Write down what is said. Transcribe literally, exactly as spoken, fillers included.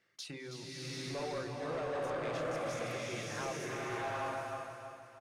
to lower neuroinflammation specifically in housing.